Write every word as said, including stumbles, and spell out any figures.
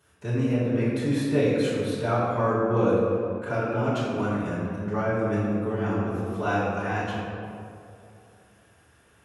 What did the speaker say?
Then he had to make two stakes from stout hard wood, cut a notch at one end, and drive them into the ground with the flat of the hatchet.